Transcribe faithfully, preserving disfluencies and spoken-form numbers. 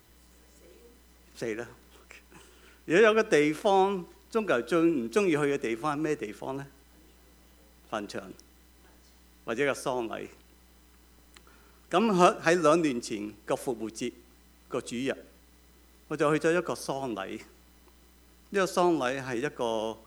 死啦！如果有個地方，宗教最唔中意去嘅地方係咩地方咧？墳場或者個喪禮。咁喺喺兩年前個復活節個主日，我就去咗一個喪禮。呢個喪禮係一個